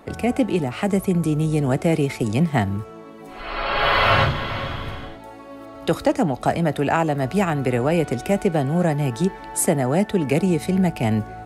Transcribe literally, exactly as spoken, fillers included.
الكاتب إلى حدث ديني وتاريخي هام. تختتم قائمة الأعلى مبيعاً برواية الكاتبة نورة ناجي سنوات الجري في المكان،